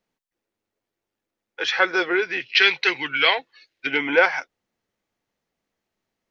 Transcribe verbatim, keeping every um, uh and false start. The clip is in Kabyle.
Acḥal d abrid yeččan tagella d lemleḥ.